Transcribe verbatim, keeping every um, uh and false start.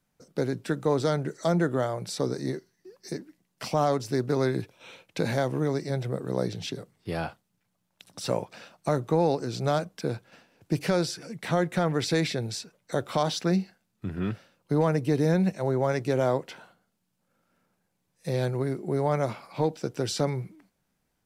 but it goes under, underground so that you it clouds the ability to have a really intimate relationship. Yeah. So our goal is not to, because hard conversations are costly, mm-hmm. we want to get in and we want to get out. And we, we want to hope that there's some